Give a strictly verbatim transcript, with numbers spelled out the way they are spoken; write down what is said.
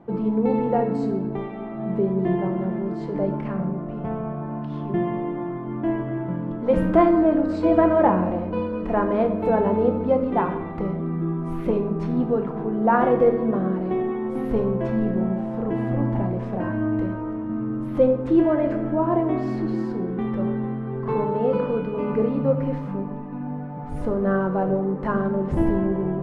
di nubi laggiù veniva una voce dai campi, chiù. Le stelle lucevano rare tra mezzo alla nebbia di latte, sentivo il cullare del mare, sentivo un frufru tra le fratte, sentivo nel cuore un sussulto, come eco d'un grido che fu, sonava lontano il singulto.